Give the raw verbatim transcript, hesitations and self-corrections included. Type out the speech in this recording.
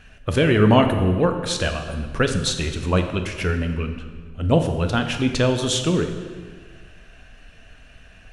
A very remarkable work, Stella, in the present state of light literature in England. A novel that actually tells a story.